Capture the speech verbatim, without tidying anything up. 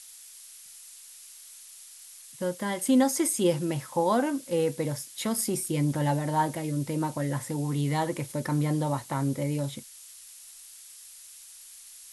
Total, sí, no sé si es mejor, eh, pero s- yo sí siento la verdad que hay un tema con la seguridad que fue cambiando bastante, digo, yo-